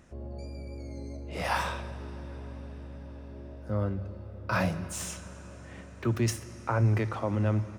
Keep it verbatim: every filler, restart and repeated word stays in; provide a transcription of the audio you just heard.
Ja. Und eins. Du bist angekommen am